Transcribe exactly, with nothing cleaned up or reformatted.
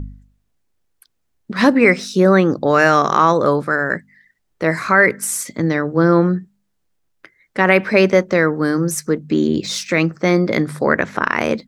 Rub your healing oil all over their hearts and their womb. God, I pray that their wombs would be strengthened and fortified.